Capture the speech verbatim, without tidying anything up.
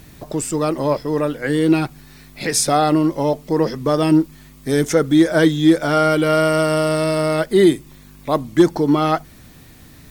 كسوغان أو حور العين حسان أو قرح بدن فبأي آلاء ربكما